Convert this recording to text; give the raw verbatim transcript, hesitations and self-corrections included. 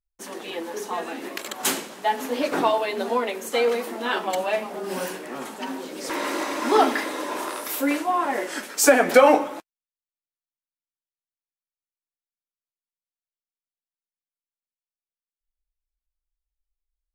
This will be in this hallway. That's the hick hallway in the morning. Stay away from that hallway. Look! Free water! Sam, don't!